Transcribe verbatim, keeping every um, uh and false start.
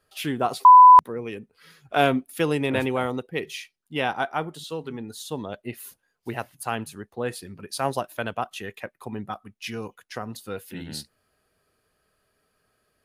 true. That's f- brilliant. Um, filling in anywhere on the pitch. Yeah, I, I would have sold him in the summer if we had the time to replace him. But it sounds like Fenerbahce kept coming back with joke transfer fees. Mm-hmm.